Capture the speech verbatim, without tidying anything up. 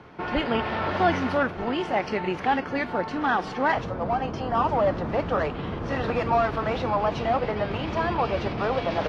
Completely. Looks like some sort of police activity's got it cleared for a two-mile stretch from the one eighteen all the way up to Victory. As soon as we get more information, we'll let you know, but in the meantime, we'll get you through with another